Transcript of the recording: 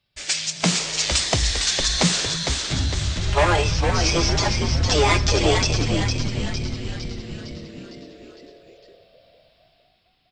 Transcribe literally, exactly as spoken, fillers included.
Voice system deactivated.